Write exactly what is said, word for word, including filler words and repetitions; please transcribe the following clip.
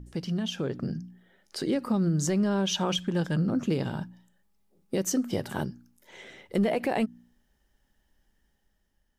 Bettina Schulten. Zu ihr kommen Sänger, Schauspielerinnen und Lehrer. Jetzt sind wir dran. In der Ecke ein